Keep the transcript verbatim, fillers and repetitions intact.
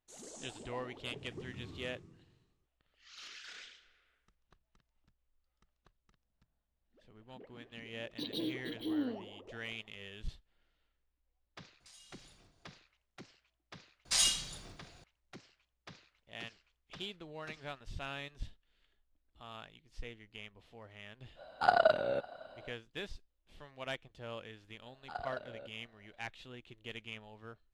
There's a door we can't get through just yet. So we won't go in there yet, and then here is where the drain is. And heed the warnings on the signs. Uh, you can save your game beforehand. Because this, from what I can tell, is the only part of the game where you actually can get a game over